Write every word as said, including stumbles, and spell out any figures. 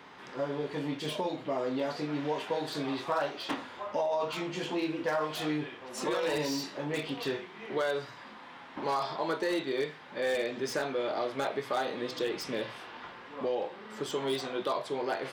because uh, we just spoke about it, and I think you watch both of his fights, or do you just leave it down to to be honest, and, and Ricky to? Well, my on my debut uh, in December, I was meant to be fighting this Jake Smith, but for some reason the doctor won't let him